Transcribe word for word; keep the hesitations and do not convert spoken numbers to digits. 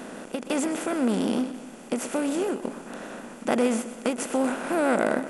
It isn't for me, it's for you. That is, it's for her.